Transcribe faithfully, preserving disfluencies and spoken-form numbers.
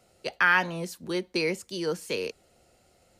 honest with their skill set.